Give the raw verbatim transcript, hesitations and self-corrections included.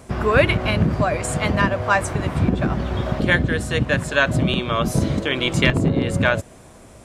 good and close, and that applies for the future. The characteristic that stood out to me most during D T S is God's